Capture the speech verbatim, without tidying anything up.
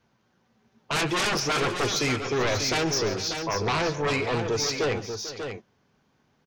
Ideas that are perceived through our senses are lively and distinct.